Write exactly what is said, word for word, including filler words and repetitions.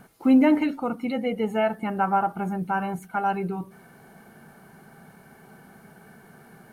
Quindi anche il cortile dei deserti andava a rappresentare in scala ridotta.